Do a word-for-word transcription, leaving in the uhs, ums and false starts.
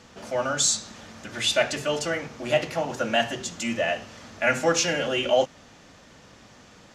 corners, the perspective filtering, we had to come up with a method to do that. And unfortunately, all